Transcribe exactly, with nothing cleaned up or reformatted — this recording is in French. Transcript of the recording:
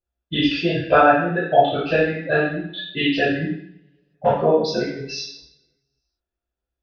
Il crée une parallèle entre Camus adulte et Camus encore dans sa jeunesse.